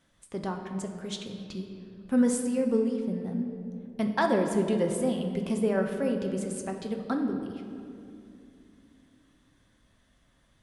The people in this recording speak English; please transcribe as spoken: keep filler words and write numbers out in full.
the doctrines of Christianity from a sincere belief in them, and others who do the same because they are afraid to be suspected of unbelief.